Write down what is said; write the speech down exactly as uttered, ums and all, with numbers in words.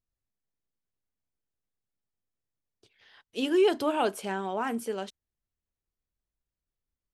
一个月多少钱？我忘记了。